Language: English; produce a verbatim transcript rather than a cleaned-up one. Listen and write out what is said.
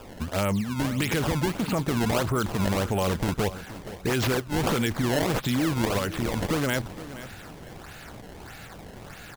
Um, because this is something that I've heard from an awful lot of people, is that, listen, if you want us to use the L R T, I'm still going to have